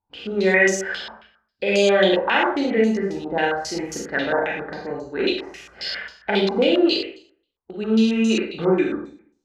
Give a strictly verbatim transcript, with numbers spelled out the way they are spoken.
peers. And I've been doing this meetup since September, every couple of weeks. And today we grew.